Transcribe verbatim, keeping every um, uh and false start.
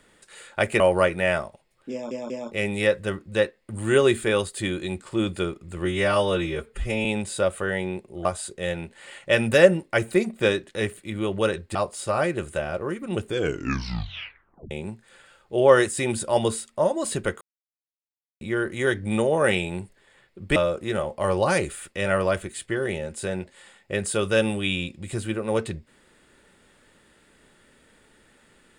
I can all right now. Yeah, yeah, yeah. And yet the that really fails to include the, the reality of pain, suffering, loss, and and then I think that if you will, what it outside of that, or even within, or it seems almost almost hypocritical. You're you're ignoring, uh, you know, our life and our life experience, and and so then we because we don't know what to.